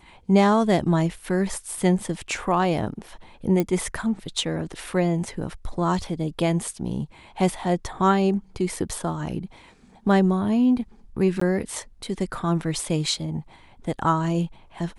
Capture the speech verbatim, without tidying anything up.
Now that my first sense of triumph in the discomfiture of the friends who have plotted against me has had time to subside, my mind reverts to the conversation that I have